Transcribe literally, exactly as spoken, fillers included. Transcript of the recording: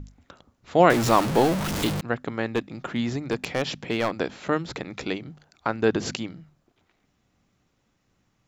For example, it recommended increasing the cash payout that firms can claim under the scheme.